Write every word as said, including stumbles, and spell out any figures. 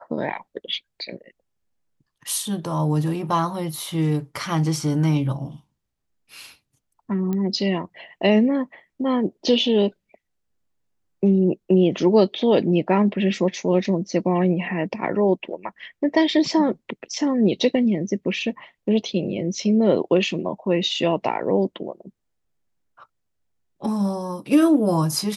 课呀，或者是之类的。是的，我就一般会去看这些内容。啊，这样，哎，那那就是你你如果做，你刚刚不是说除了这种激光，你还打肉毒嘛？那但是像像你这个年纪，不是不是挺年轻的，为什么会需要打肉毒呢？哦，因为我其